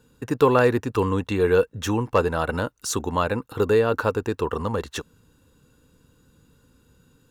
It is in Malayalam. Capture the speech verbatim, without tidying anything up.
ആയിരത്തി തൊള്ളായിരത്തി തൊണ്ണൂറ്റിയേഴ് ജൂൺ പതിനാറിന് സുകുമാരൻ ഹൃദയാഘാതത്തെ തുടർന്ന് മരിച്ചു.